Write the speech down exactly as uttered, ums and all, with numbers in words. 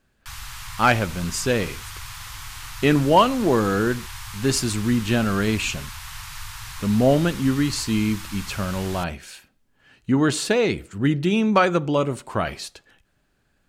I have been saved. In one word, this is regeneration. The moment you received eternal life. You were saved, redeemed by the blood of Christ.